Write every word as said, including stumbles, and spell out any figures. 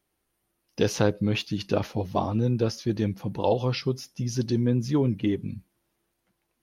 Deshalb möchte ich davor warnen, dass wir dem Verbraucherschutz diese Dimension geben.